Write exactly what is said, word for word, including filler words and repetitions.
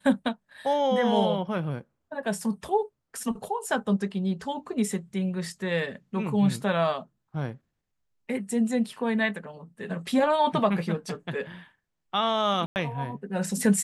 でも、ああ、はいはい。なんかその遠く、そのコンサートの時に遠くにセッティングして録音しうんうん。たら、はい。え、全然聞こえないとか思って、なんかピアノの音ばっか拾っちゃって、ああ、ピはいはい。コーンとか、そう、